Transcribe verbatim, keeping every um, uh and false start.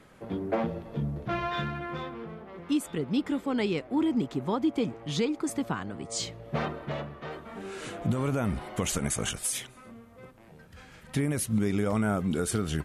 Ispred mikrofona je urednik i voditelj Željko Stefanović. Dobar dan, poštovani slušalci. trinaest miliona srdačnih